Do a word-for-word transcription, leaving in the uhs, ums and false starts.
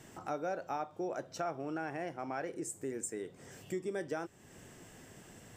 अगर आपको अच्छा होना है हमारे इस तेल से, क्योंकि मैं जान